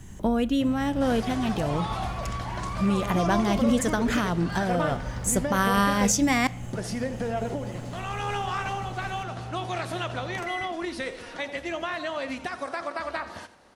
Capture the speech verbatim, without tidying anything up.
โอ้ยดีมากเลยถ้างั้นเดี๋ยวมีอะไรบ้างไงที่พี่จะต้องทำเออสปาใช่ไหม